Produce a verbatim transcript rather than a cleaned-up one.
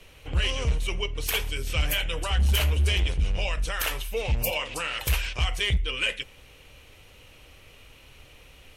So with persistence, I had to rock several stages. Hard times form hard rhymes. I take the lecture.